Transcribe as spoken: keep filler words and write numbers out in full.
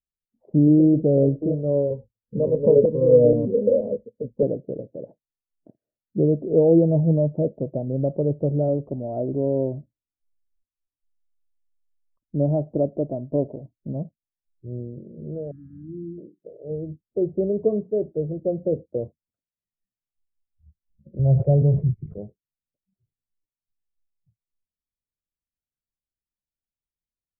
Sí, pero es que no, no me está saliendo la idea. Espera, espera, espera. Yo de que obvio no es un objeto, también va por estos lados como algo, no es abstracto tampoco, ¿no? Mm, eh, eh, pues tiene un concepto, es un concepto, más que algo físico.